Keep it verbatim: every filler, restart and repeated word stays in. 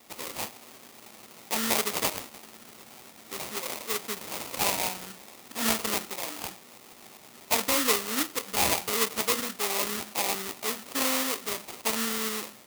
America. Which is um, American Macedonia. I believe that they were probably born on April the twenty